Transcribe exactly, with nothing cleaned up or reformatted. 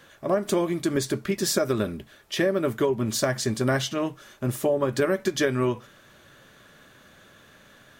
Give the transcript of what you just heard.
And I'm talking to Mister Peter Sutherland, Chairman of Goldman Sachs International and former Director General